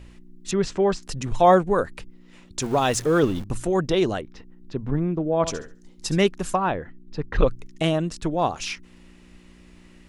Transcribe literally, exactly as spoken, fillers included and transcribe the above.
She was forced to do hard work, to rise early before daylight, to bring the water, to make the fire, to cook, and to wash.